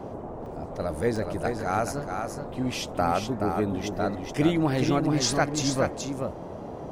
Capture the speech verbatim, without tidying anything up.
através aqui através da casa, da casa, que o Estado, o, Estado, o governo do Estado, Estado cria uma região administrativa, administrativa